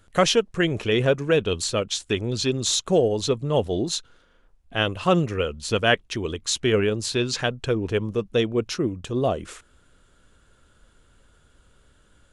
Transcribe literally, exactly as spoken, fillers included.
Cushat Prinkly had read of such things in scores of novels, and hundreds of actual experiences had told him that they were true to life.